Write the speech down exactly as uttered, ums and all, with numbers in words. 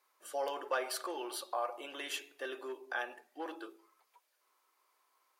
Followed by schools are English, Telugu and Urdu.